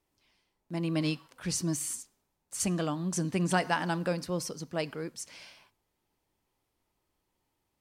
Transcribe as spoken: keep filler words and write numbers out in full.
many, many Christmas sing-alongs and things like that, and I'm going to all sorts of play groups.